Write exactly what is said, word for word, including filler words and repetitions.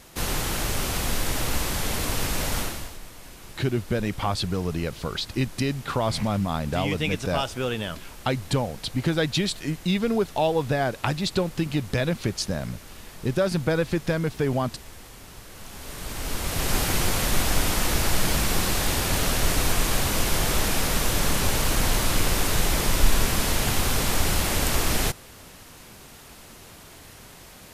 could have been a possibility at first. It did cross my mind. Do you I'll think it's a that. possibility now? I don't, because I just, even with all of that, I just don't think it benefits them. It doesn't benefit them if they want to.